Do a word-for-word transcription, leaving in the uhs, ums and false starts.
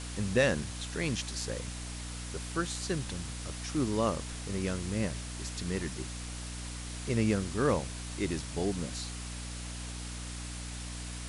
And then, strange to say, the first symptom of true love in a young man is timidity. In a young girl, it is boldness.